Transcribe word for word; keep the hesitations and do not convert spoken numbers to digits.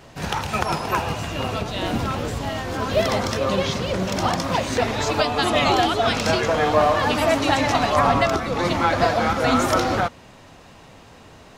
She went back there. I never thought she'd